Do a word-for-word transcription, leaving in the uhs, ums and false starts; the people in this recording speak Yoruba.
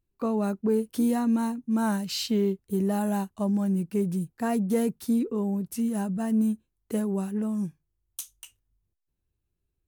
kọ́ wa pé kí a má máa ṣe ìlara ọmọnìkejì, ká jẹ́ kí ohun tí a bá ní tẹ́ wa lọ́rùn.